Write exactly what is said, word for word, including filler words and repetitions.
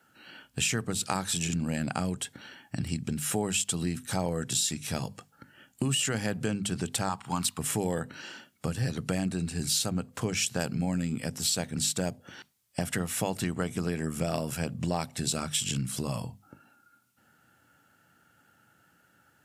The Sherpa's oxygen ran out, and he'd been forced to leave Kaur to seek help. Ustra had been to the top once before, but had abandoned his summit push that morning at the second step after a faulty regulator valve had blocked his oxygen flow.